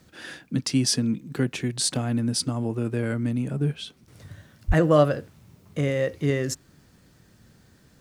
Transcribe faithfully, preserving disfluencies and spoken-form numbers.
Matisse and Gertrude Stein in this novel, though there are many others. I love it. It is